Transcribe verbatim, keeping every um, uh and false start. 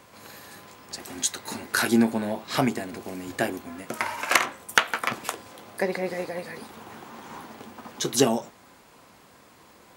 じゃあちょっとこの鍵のこの刃みたいなところね、痛い部分ね、ガリガリガリガリガリ。ちょっとじゃあ